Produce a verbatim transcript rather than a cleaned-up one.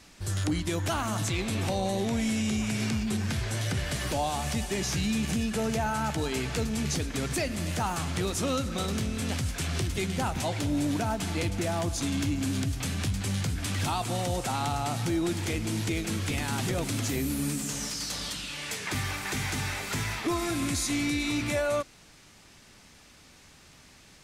为着感情互慰，大日的时天阁也袂光，穿着战甲就出门，肩胛头有咱的标志，脚步踏开阮坚定行向前。阮是叫。